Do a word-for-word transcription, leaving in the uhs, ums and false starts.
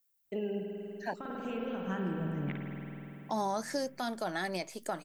เป็นคอนค่ะเทนต์เหรอคะหรือยังไงอ๋อคือตอนก่อนหน้าเนี่ยที่ก่อน